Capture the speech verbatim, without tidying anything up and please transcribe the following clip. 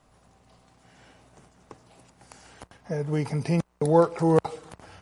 as we continue to work toward